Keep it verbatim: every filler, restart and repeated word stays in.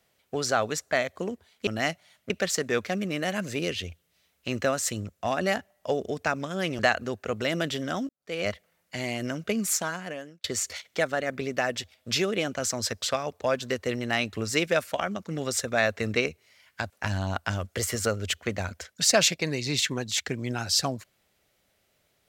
usar o espéculo, né? E percebeu que a menina era virgem. Então, assim, olha o, o tamanho da, do problema de não ter, é, não pensar antes que a variabilidade de orientação sexual pode determinar, inclusive, a forma como você vai atender a, a, a precisando de cuidado. Você acha que não existe uma discriminação